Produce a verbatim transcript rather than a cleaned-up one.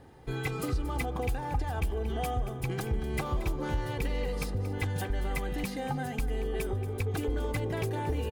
This mama go bad up, no. Oh my days, I never want to share my girl. You know me, I carry.